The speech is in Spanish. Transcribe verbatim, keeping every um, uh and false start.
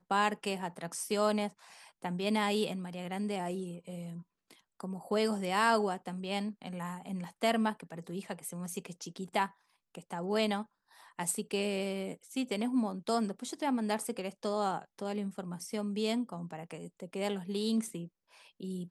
parques, atracciones. También hay en María Grande hay eh, como juegos de agua también en la, en las termas, que para tu hija, que se me dice que es chiquita, que está bueno. Así que sí, tenés un montón. Después yo te voy a mandar, si querés, toda, toda la información bien, como para que te queden los links y, y